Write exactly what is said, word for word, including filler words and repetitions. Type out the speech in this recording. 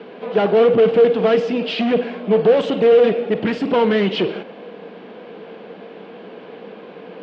E agora o prefeito vai sentir no bolso dele e principalmente